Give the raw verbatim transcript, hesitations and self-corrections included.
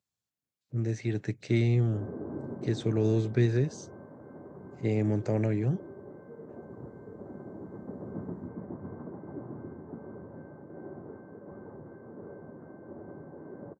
Decirte que, mm, que solo dos veces he montado un avión.